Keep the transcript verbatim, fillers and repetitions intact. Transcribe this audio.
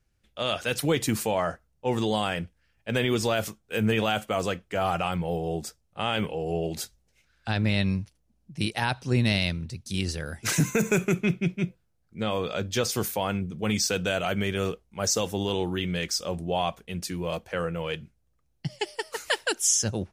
ugh, that's way too far over the line. And then he was laugh, and then he laughed about it. I was like, God, I'm old. I'm old. I mean, the aptly named Geezer. No, uh, just for fun, when he said that, I made a, myself a little remix of W A P into uh, Paranoid. That's so